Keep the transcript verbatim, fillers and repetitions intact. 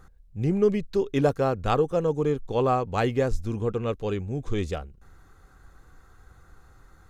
নিম্নবিত্ত এলাকা দ্বারকানগরের কলা বায়োগ্যাস দুর্ঘটনার পরে মূক হয়ে যান